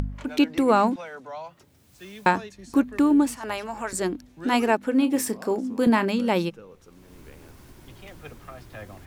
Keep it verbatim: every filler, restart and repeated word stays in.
फर्टिटुआव गुड्डु मोसानाय महरजों नायग्राफोरनि गोसोखौ बोनानै लायो।